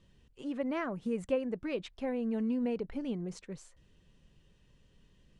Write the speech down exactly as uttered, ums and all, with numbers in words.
Even now he has gained the bridge, carrying your new-made Apillion, mistress.